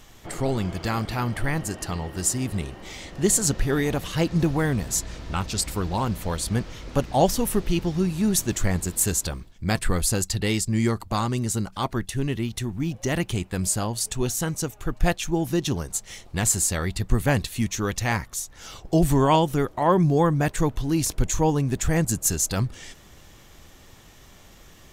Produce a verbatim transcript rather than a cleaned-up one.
Trolling the downtown transit tunnel this evening. This is a period of heightened awareness, not just for law enforcement, but also for people who use the transit system. Metro says today's New York bombing is an opportunity to rededicate themselves to a sense of perpetual vigilance necessary to prevent future attacks. Overall, there are more Metro police patrolling the transit system.